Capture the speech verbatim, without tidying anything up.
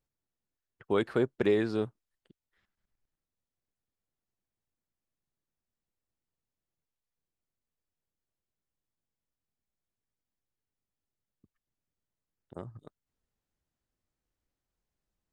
Foi que foi preso. Aham.